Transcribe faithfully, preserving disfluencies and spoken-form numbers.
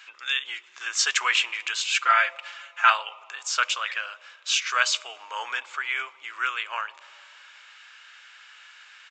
the, you, the situation you just described, how it's such like a stressful moment for you, you really aren't